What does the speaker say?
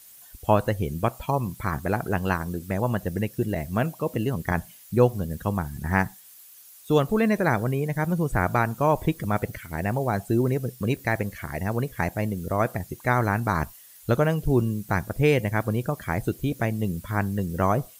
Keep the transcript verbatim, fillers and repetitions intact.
พอจะเห็นบอททอมผ่านไปแล้วลางๆหรือแม้ว่ามันจะไม่ได้ขึ้นแรงมันก็เป็นเรื่องของการโยกเงินกันเข้ามานะฮะส่วนผู้เล่นในตลาดวันนี้นะครับนักทุนสถาบันก็พลิกกลับมาเป็นขายนะเมื่อวานซื้อวันนี้วันนี้กลายเป็นขายนะครับวันนี้ขายไปหนึ่งร้อยแปดสิบเก้าล้านบาทแล้วก็นักทุนต่างประเทศนะครับวันนี้ก็ขายสุทธิไป หนึ่งพันหนึ่งร้อย